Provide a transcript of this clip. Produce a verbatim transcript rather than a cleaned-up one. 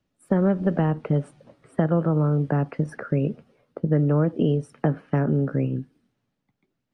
Some of the Baptists settled along Baptist Creek to the northeast of Fountain Green.